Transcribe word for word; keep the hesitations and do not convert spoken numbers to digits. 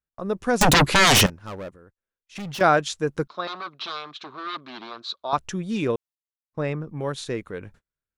On the present occasion, however, she judged that the claim of James to her obedience ought to yield a claim more sacred.